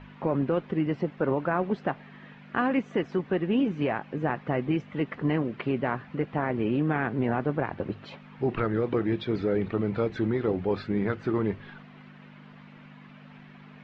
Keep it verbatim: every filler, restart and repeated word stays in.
kom do trideset prvog avgusta, ali se supervizija za taj distrikt ne ukida. Detalje ima Milad Obradović. Upravni odbor Vijeća za implementaciju mira u Bosni i Hercegovini